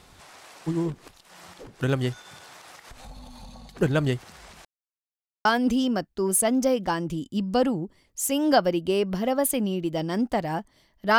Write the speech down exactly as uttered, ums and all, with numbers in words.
Ui ui, định làm gì? Định làm gì? Gandhi ಮತ್ತು ಸಂಜಯ್ ಗಾಂಧಿ ಇಬ್ಬರೂ ಸಿಂಗ್ ಅವರಿಗೆ ಭರವಸೆ ನೀಡಿದ ನಂತರ